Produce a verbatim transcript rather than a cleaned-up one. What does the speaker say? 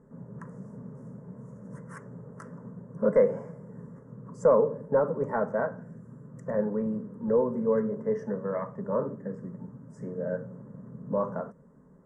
Okay, so now that we have that, and we know the orientation of our octagon because we can see the mock-up